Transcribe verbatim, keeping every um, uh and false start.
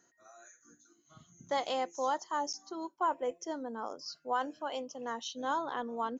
The airport has two public terminals, one for international and one